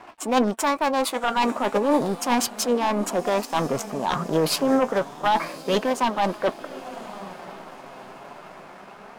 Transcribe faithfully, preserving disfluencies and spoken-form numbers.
지난 이천사 년 출범한 쿼드는 이천십칠 년 재결성됐으며 이후 실무그룹과 외교장관급